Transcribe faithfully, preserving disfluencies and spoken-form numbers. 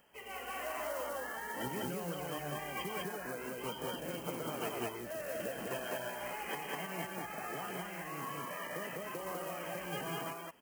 And you know that two athletes with the same abilities that any one man could score